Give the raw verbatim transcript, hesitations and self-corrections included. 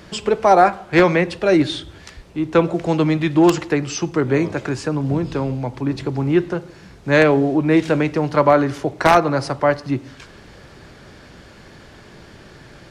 nos preparar realmente para isso. E estamos com o condomínio de idoso, que está indo super bem, está crescendo muito, é uma política bonita, né? O, o Ney também tem um trabalho focado nessa parte de